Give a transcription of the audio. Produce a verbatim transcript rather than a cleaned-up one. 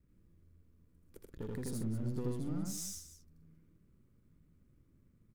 Creo que son unas dos más.